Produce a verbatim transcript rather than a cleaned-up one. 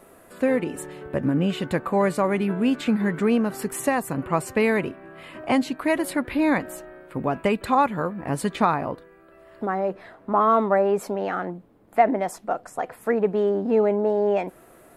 thirties, but Monisha Thakor is already reaching her dream of success and prosperity. And she credits her parents for what they taught her as a child. My mom raised me on feminist books like Free to Be, You and Me, and